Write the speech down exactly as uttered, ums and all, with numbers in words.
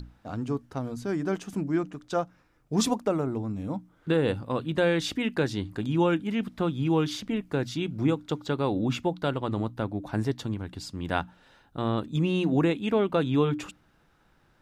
안 좋다면서요? 이달 초순 무역 격자 오십억 달러를 넘었네요. 네, 어, 이달 십 일까지, 그러니까 이월 일일부터 이월 십일까지 무역 적자가 오십억 달러가 넘었다고 관세청이 밝혔습니다. 어, 이미 올해 일월과 이월 초